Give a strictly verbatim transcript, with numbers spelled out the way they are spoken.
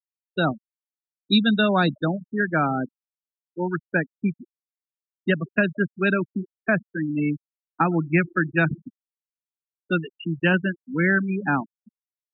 self, even though I don't fear God or respect people. Yet because this widow keeps pestering me, I will give her justice, so that she doesn't wear me out.